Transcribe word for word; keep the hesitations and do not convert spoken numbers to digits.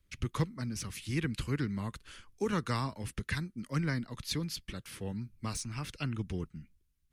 bekommt man es auf jedem Trödelmarkt oder gar auf bekannten Online-Auktionsplattformen massenhaft angeboten.